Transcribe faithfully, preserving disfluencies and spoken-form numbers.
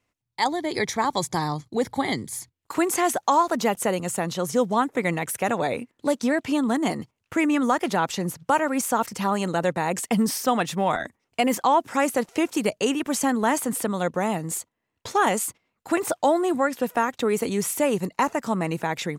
Elevate your travel style with Quince. Quince has all the jet-setting essentials you'll want for your next getaway, like European linen, premium luggage options, buttery soft Italian leather bags, and so much more. And is all priced at fifty to eighty percent less than similar brands. Plus, Quince only works with factories that use safe and ethical manufacturing